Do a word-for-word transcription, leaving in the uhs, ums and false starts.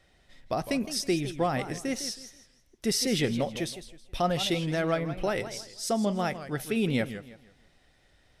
But I think Steve's right. Is this decision not just punishing their own players? Someone like Rafinha